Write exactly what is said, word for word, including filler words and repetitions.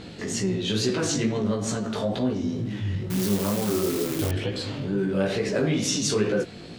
Je ne sais pas si les moins de vingt-cinq trente ans, ils, ils ont vraiment le, le réflexe. Le, le réflexe. Ah oui, ici sur les places.